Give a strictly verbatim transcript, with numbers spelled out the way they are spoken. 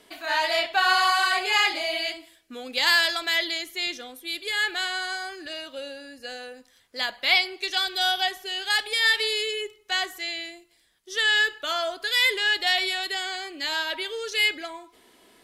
Il fallait pas y aller, mon galant m'a laissé, j'en suis bien malheureuse. La peine que j'en aurai sera bien vite passée. Je porterai le deuil d'un habit rouge et blanc.